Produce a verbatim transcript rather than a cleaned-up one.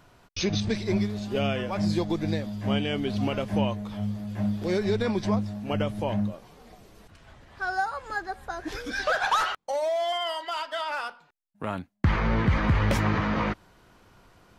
Should you speak English? Yeah, yeah. What is your good name? My name is Motherfucker. Well, your name is what? Motherfucker. Hello, motherfucker. Oh my God! Run.